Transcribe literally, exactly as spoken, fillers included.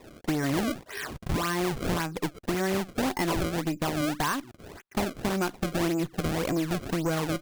experience. I have experienced it, and I will be going back. Thanks so much for joining us today, and we wish you well with